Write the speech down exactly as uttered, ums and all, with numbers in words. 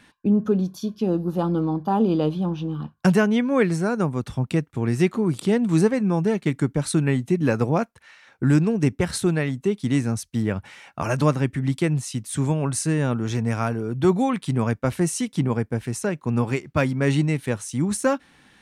une politique gouvernementale et la vie en général. Un dernier mot, Elsa, dans votre enquête pour les Échos Week-end, vous avez demandé à quelques personnalités de la droite le nom des personnalités qui les inspirent. Alors la droite républicaine cite souvent, on le sait, hein, le général de Gaulle qui n'aurait pas fait ci, qui n'aurait pas fait ça et qu'on n'aurait pas imaginé faire ci ou ça.